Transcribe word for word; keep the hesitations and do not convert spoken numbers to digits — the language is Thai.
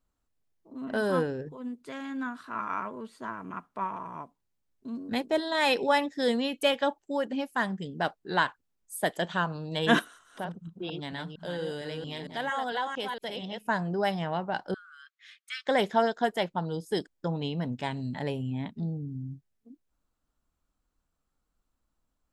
โอ้ยเอขอบคุอณเจ้นะคะอุตส่าห์มาปลอบอืม ไม่เป็นไรอ้วนคือนี่เจ๊ก็พูดให้ฟังถึงแบบหลักสัจธรรมในความเป็นจริงอะเนาะเอออะไรอย่างเงี้ยก็เล่าเล่าเคสตัวเองให้ฟังด้วยไงว่าแบบเออเจ๊ก็เลยเข้าเข้าใจความรู้สึกตรงนี้เหมือนกันอะไรอย่างเงี้ยอืม